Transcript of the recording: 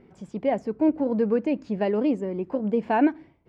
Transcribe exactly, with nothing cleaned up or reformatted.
Participer à ce concours de beauté qui valorise les courbes des femmes.